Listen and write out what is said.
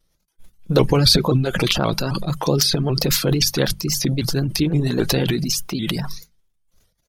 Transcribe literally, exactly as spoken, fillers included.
Dopo la seconda crociata accolse molti affaristi e artisti bizantini nelle terre di Stiria.